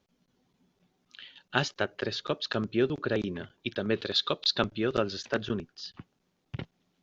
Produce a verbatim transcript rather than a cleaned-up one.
Ha estat tres cops campió d'Ucraïna i també tres cops campió dels Estats Units.